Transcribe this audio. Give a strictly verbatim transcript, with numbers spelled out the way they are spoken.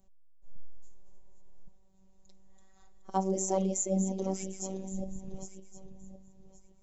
А вы с Алисой не дружите?